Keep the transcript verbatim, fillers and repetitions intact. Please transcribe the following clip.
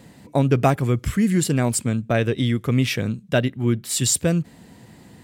on the back of a previous announcement by the E U Commission that it would suspend